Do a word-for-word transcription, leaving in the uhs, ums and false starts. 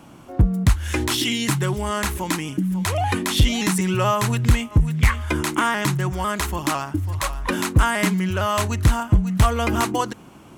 She's the one for me. She's in love with me. I am the one for her. I am in love with her. All of her body.